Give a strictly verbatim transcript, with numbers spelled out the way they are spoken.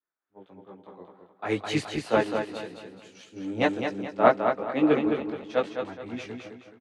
Вот он как такой ай ти-специалист. Нет, нет, нет, так, так, Android, сейчас мобильщик.